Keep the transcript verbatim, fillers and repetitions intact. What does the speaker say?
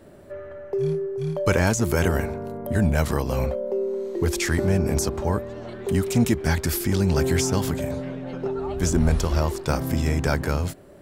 But as a veteran, you're never alone. With treatment and support, you can get back to feeling like yourself again. Visit mental health dot v a dot gov